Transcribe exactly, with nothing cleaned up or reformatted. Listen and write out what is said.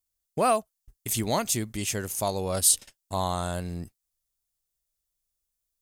Well, if you want to, be sure to follow us on